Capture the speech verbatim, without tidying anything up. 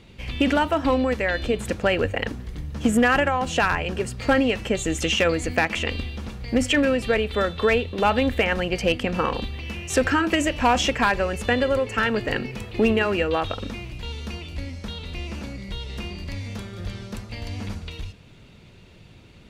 He'd love a home where there are kids to play with him. He's not at all shy and gives plenty of kisses to show his affection. Mister Moo is ready for a great, loving family to take him home. So come visit Paws Chicago and spend a little time with him. We know you'll love him.